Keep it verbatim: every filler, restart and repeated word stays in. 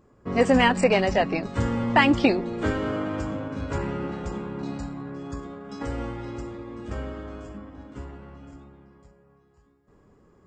जैसे मैं आपसे कहना चाहती हूँ थैंक यू।